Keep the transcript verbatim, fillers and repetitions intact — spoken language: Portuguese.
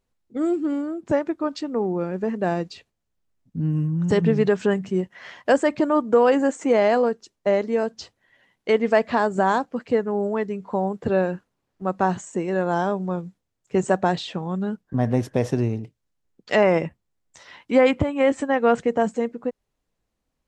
Uhum, sempre continua, é verdade. Sempre Hum, vira franquia. Eu sei que no dois esse Elliot, Elliot, ele vai casar, porque no um ele encontra uma parceira lá, uma que ele se apaixona. mas da espécie dele. É. E aí tem esse negócio que ele tá sempre com.